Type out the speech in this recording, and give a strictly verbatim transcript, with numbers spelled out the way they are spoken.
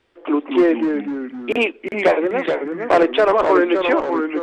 y, y Cárdenas para echar abajo la elección.